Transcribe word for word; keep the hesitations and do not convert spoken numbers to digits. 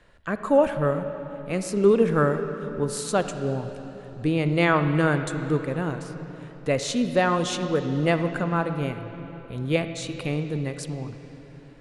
I caught her and saluted her with such warmth, being now none to look at us, that she vowed she would never come out again, and yet she came the next morning.